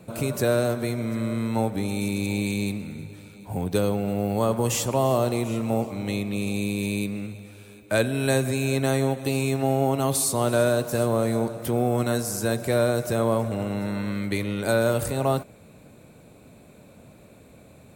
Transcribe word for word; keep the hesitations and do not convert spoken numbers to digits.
كتاب مبين هدى وبشرى للمؤمنين الذين يقيمون الصلاة ويؤتون الزكاة وهم بالآخرة